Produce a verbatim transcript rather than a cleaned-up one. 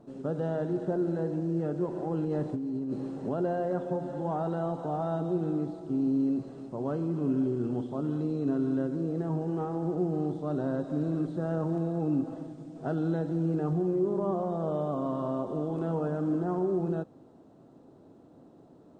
فذلك الذي يدع اليتيم ولا يحض على طعام المسكين فويل للمصلين الذين هم عن صلاتهم ساهون الذين هم يراءون ويمنعون